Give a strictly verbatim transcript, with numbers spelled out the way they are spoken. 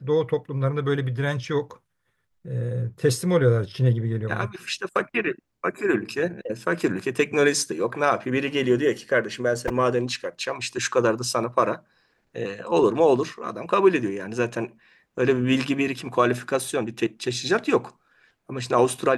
Doğu toplumlarında böyle bir direnç yok. E, teslim oluyorlar Çin'e gibi geliyor Ya bana. abi işte fakir, fakir ülke. E, fakir ülke teknolojisi de yok. Ne yapıyor? Biri geliyor diyor ki kardeşim ben senin madeni çıkartacağım. İşte şu kadar da sana para. E, olur mu? Olur. Adam kabul ediyor yani. Zaten öyle bir bilgi birikim, kualifikasyon, bir te- teçhizat yok. Ama şimdi Avustralya